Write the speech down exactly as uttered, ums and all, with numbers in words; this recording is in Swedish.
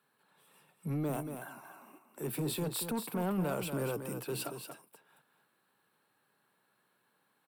Men det finns ju ett stort men där som är rätt intressant.